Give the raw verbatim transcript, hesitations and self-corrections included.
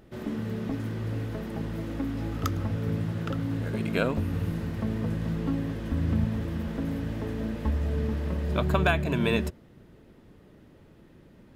There you go. So I'll come back in a minute.